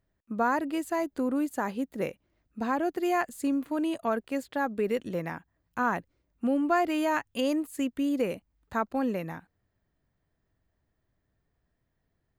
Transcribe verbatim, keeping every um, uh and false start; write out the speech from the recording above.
ᱵᱟᱨᱜᱮᱥᱟᱭ ᱛᱩᱨᱩᱭ ᱥᱟᱹᱦᱤᱛ ᱨᱮ ᱵᱷᱟᱨᱚᱛ ᱨᱮᱭᱟᱜ ᱥᱤᱢᱯᱷᱚᱱᱤ ᱚᱨᱠᱮᱥᱴᱨᱟ ᱵᱮᱨᱮᱫ ᱞᱮᱱᱟ ᱟᱨ ᱢᱩᱢᱵᱟᱭ ᱨᱮᱭᱟᱜ ᱮᱱ ᱥᱤ ᱯᱤ ᱨᱮ ᱛᱷᱟᱯᱚᱱ ᱞᱮᱱᱟ ᱾